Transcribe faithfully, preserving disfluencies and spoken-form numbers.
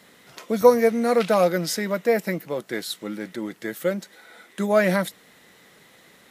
We'll go and get another dog and see what they think about this. Will they do it different? Do I have